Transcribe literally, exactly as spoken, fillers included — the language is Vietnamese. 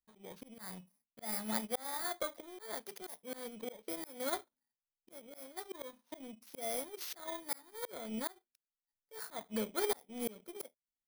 vệ sinh này. Và ngoài ra tôi cũng rất là thích mặt nền vệ sinh này nữa. Mặt nền nó vừa hình chén sâu nắng rồi nó kết hợp được với lại nhiều cái